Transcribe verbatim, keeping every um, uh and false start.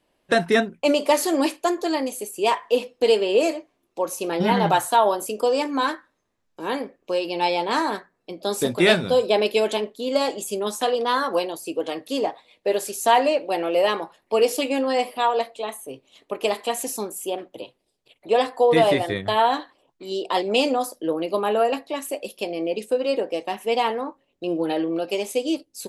te entiendo. En mi caso no es tanto la necesidad, es prever por si mañana, Mm, pasado o en cinco días más, man, puede que no haya nada. te Entonces con entiendo. esto ya me quedo tranquila y si no sale nada, bueno, sigo tranquila. Pero si sale, bueno, le damos. Por eso yo no he dejado las clases, porque las clases son siempre. Yo las cobro Sí, sí, sí. adelantadas y al menos lo único malo de las clases es que en enero y febrero, que acá es verano, ningún alumno quiere seguir.